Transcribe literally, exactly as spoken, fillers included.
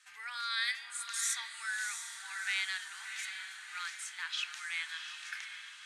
Bronze, somewhere morena look, bronze slash morena look.